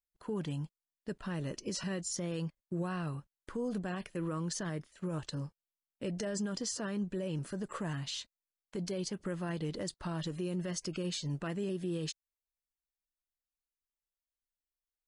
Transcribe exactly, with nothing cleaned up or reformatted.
Cording. The pilot is heard saying, "Wow," pulled back the wrong side throttle. It does not assign blame for the crash. The data provided as part of the investigation by the aviation